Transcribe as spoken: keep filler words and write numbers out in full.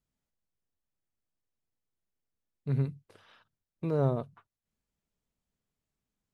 Ujú. No,